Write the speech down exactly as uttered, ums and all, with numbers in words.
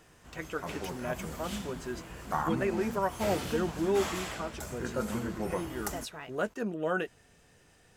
protect our kids from natural consequences. When they leave our home, there will be consequences for behavior. That's right. Let them learn it.